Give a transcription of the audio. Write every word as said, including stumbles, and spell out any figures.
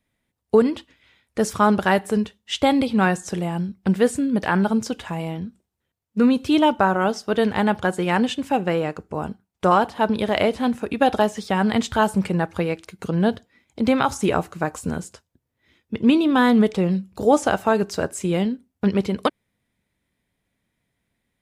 Und dass Frauen bereit sind, ständig Neues zu lernen und Wissen mit anderen zu teilen. Domitila Barros wurde in einer brasilianischen Favela geboren. Dort haben ihre Eltern vor über dreißig Jahren ein Straßenkinderprojekt gegründet, in dem auch sie aufgewachsen ist. Mit minimalen Mitteln große Erfolge zu erzielen und mit den